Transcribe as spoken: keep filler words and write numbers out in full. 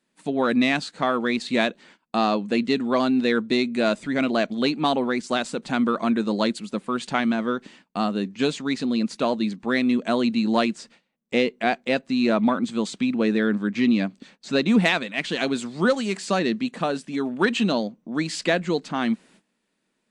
for a NASCAR race yet. Uh, they did run their big uh, three hundred lap late model race last September under the lights. It was the first time ever. Uh, they just recently installed these brand new L E D lights at, at the uh, Martinsville Speedway there in Virginia. So they do have it. Actually, I was really excited because the original rescheduled time